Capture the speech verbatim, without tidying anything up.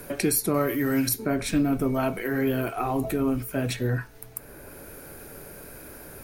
To start your inspection of the lab area, I'll go and fetch her.